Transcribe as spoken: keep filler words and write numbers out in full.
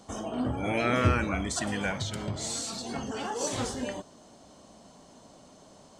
Ah, nah di sini langsung.